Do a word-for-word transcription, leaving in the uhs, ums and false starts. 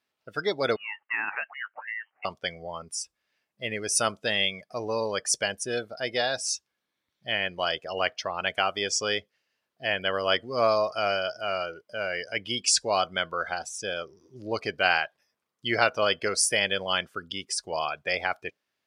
I forget what it was, something once, and it was something a little expensive, I guess, and like electronic, obviously. And they were like, well, uh, uh, uh, a Geek Squad member has to look at that. You have to like go stand in line for Geek Squad. They have to